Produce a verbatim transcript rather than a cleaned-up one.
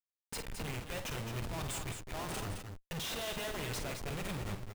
particularly bedroom with one suite bathroom, and shared areas like the living room.